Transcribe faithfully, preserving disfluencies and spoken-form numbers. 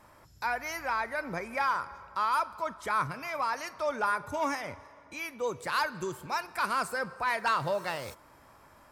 अरे राजन भैया, आपको चाहने वाले तो लाखों हैं, ये दो चार दुश्मन कहाँ से पैदा हो गए।